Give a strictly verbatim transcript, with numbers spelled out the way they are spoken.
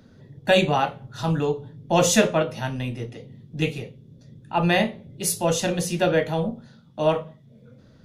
कई बार हम लोग पोस्चर पर ध्यान नहीं देते। देखिए, अब मैं इस पोस्चर में सीधा बैठा हूं और